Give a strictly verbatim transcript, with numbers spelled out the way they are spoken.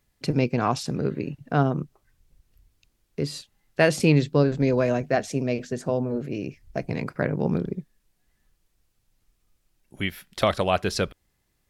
to make an awesome movie. Um, it's that scene just blows me away. Like that scene makes this whole movie like an incredible movie. We've talked a lot this episode